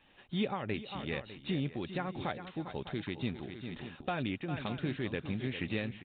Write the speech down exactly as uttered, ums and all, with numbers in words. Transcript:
一二类企业进一步加快出口退税进度，办理正常退税的平均时间